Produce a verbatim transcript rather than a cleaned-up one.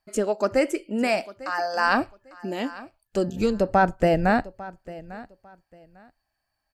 Έτσι, εγώ κοτέτσι, ναι, κοτέτσι, αλλά, ναι, το Dune το Part ένα, το Part ένα, το Part ένα